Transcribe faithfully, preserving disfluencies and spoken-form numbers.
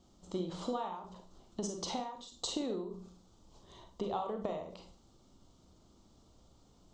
The flap is attached to the outer bag.